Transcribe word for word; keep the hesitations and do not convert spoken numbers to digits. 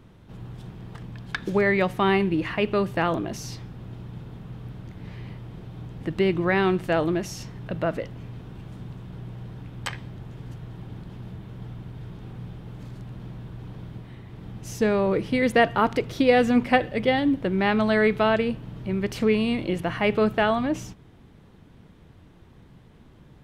where you'll find the hypothalamus, the big round thalamus above it. So here's that optic chiasm cut again. The mammillary body in between is the hypothalamus.